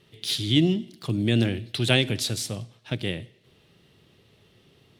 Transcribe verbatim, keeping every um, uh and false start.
긴 겉면을 두 장에 걸쳐서 하게